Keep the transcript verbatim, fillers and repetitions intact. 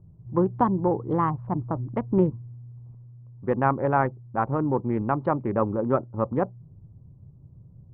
với toàn bộ là sản phẩm đất nền. Vietnam Airlines đạt hơn một nghìn năm trăm tỷ đồng lợi nhuận hợp nhất